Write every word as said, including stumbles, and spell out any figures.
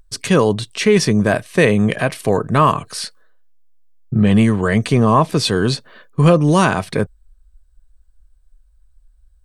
was killed chasing that thing at Fort Knox. Many ranking officers who had laughed at